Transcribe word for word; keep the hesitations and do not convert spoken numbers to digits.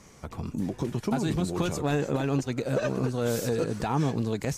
kommen. Also ich muss kurz, weil weil unsere äh, unsere äh, Dame, unsere Gästin